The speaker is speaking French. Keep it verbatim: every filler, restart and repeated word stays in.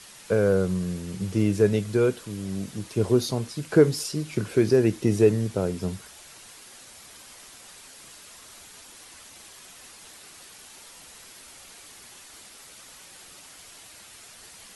euh, des anecdotes ou, ou tes ressentis comme si tu le faisais avec tes amis, par exemple.